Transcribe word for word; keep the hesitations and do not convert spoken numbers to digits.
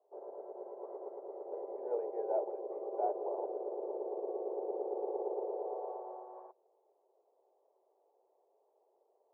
You can really hear that when it feeds back well.